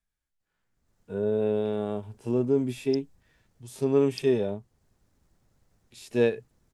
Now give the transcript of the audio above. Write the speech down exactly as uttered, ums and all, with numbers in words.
Ee, hatırladığım bir şey. Bu sanırım şey ya. İşte